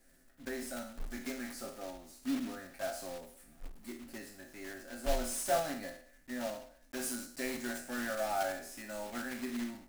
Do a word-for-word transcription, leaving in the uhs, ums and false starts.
based on the gimmicks of those William Castle, getting kids in the theaters, as well as selling it. You know, this is dangerous for your eyes. You know, we're going to give you